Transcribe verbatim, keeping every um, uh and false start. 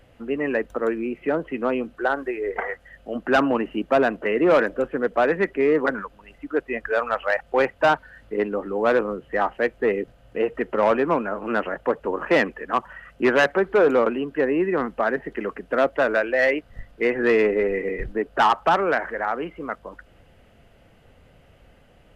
Viene la prohibición si no hay un plan de un plan municipal anterior. Entonces me parece que bueno, los municipios tienen que dar una respuesta en los lugares donde se afecte este problema, una, una respuesta urgente, ¿no? Y respecto de los limpiavidrios, me parece que lo que trata la ley es de, de tapar las gravísimas consecuencias